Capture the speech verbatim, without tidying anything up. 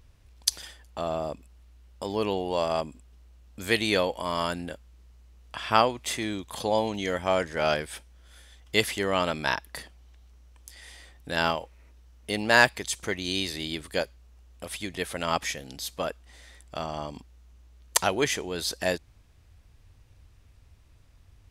uh, a little um, video on how to clone your hard drive if you're on a Mac. Now, in Mac it's pretty easy. You've got a few different options, but um, I wish it was as